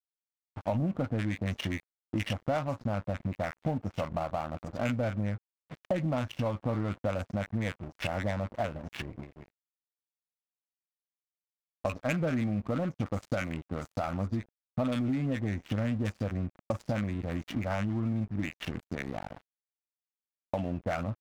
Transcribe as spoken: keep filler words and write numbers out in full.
A munkatevékenység és a felhasznált technikák fontosabbá válnak az embernél, egymással karöltve lesznek méltóságának ellenségévé. Az emberi munka nem csak a személytől származik, hanem lényege és rendje szerint a személyre is irányul, mint végső céljára. A munkának